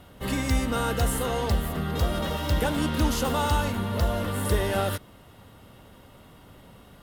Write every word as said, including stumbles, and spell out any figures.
כי עד הסוף גם יפלו שמיים